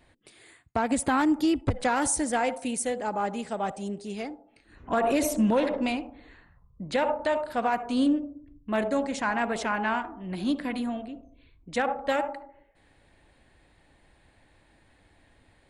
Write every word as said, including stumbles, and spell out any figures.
पाकिस्तान की पचास से ज़ायद फीसद आबादी ख़वातीन की है और इस मुल्क में जब तक ख़वातीन मर्दों के शाना बशाना नहीं खड़ी होंगी, जब तक